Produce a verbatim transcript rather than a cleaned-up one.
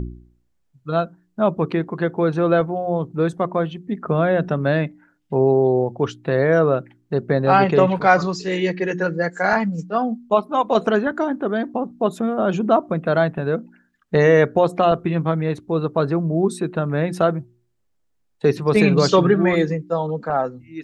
Né? Não, porque qualquer coisa eu levo uns dois pacotes de picanha também, ou costela, dependendo do Ah, que a então gente no for caso fazer. você ia querer trazer a carne, então? Posso, não, posso trazer a carne também, posso, posso ajudar para inteirar, entendeu? É, posso estar pedindo para minha esposa fazer o mousse também, sabe? Não sei se vocês Sim, de gostam de mousse. sobremesa, então, no caso.